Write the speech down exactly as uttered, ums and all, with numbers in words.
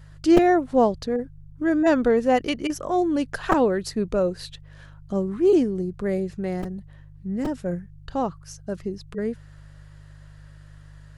Dear Walter, remember that it is only cowards who boast. A really brave man never talks of his bravery.